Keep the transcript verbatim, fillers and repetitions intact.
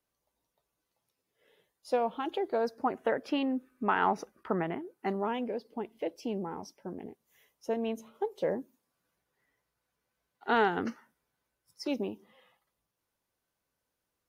So Hunter goes zero point one three miles per minute and Ryan goes zero point one five miles per minute. So that means Hunter, um, excuse me,